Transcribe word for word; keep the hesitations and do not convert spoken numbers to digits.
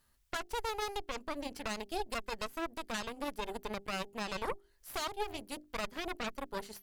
పచ్చదనాన్ని పెంపొందించడానికి గత దశాబ్ద కాలంగా జరుగుతున్న ప్రయత్నాలలో సౌర విద్యుత్ ప్రధాన పాత్ర పోషిస్తుంది.